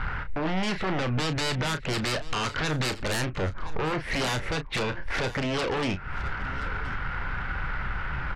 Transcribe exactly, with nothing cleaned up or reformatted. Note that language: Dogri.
उन्नीस सौ नब्बे के दहाके के आखिर के परैंत वो सियासत च सक्रिय हुई।